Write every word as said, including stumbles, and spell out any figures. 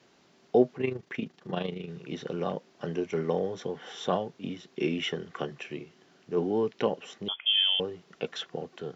opening pit mining is allowed under the laws of Southeast Asian country, the world's top nickel exporter.